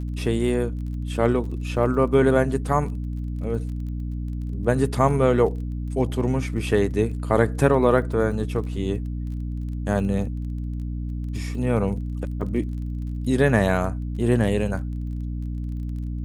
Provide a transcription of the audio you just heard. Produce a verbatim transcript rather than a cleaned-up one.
Şeyi Sherlock Sherlock böyle bence tam evet bence tam böyle oturmuş bir şeydi. Karakter olarak da bence çok iyi. Yani düşünüyorum. Ya bir Irene ya. Irene Irene.